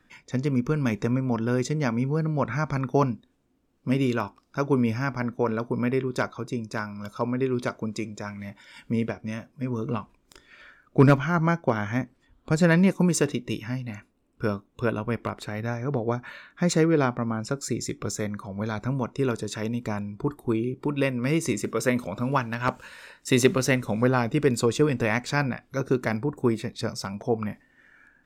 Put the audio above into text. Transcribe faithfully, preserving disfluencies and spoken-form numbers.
ฉันจะมีเพื่อนใหม่เต็มไปหมดเลยฉันอยากมีเพื่อนทั้งหมด ห้าพัน คนไม่ดีหรอกถ้าคุณมี ห้าพัน คนแล้วคุณไม่ได้รู้จักเขาจริงจังแล้วเขาไม่ได้รู้จักคุณจริงจังเนี่ยมีแบบเนี้ยไม่เวิร์กหรอกคุณภาพมากกว่าฮะเพราะฉะนั้นเนี่ยเขามีสถิติให้นะเผื่อเผื่อเราไปปรับใช้ได้เขาบอกว่าให้ใช้เวลาประมาณสัก สี่สิบเปอร์เซ็นต์ ของเวลาทั้งหมดที่เราจะใช้ในการพูดคุยพูดเล่นไม่ใช่ สี่สิบเปอร์เซ็นต์ ของทั้งวันนะครับ สี่สิบเปอร์เซ็นต์ ของเวลาที่เป็น social interaction น่ะก็คือการพูดคุยเชิงสังคมเนี่ย